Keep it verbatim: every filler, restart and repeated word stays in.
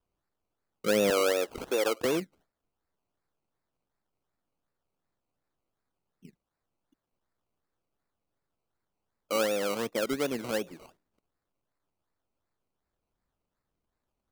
آه في الاختيارات طيب. آه هو تقريبا الهادي.